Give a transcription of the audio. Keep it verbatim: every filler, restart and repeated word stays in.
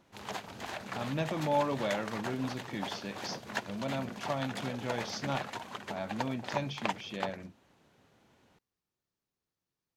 I'm never more aware of a room's acoustics than when I'm trying to enjoy a snack I have no intention of sharing.